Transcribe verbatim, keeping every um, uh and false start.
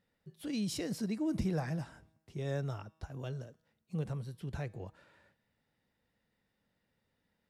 最现实的一个问题来了，天哪，台湾人，因为他们是住泰国，